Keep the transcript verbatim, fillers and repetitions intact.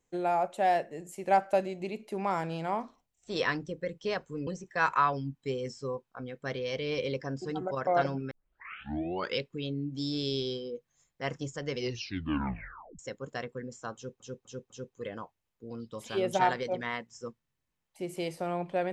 La- cioè, si tratta di diritti umani, no? Sì, anche perché appunto la musica ha un peso, a mio parere, e le canzoni Sono portano un d'accordo. messaggio e quindi l'artista deve decidere se portare quel messaggio gio- gio- gio- oppure no, punto, cioè Sì, non c'è la via di esatto. mezzo. Sì, sì, sono completamente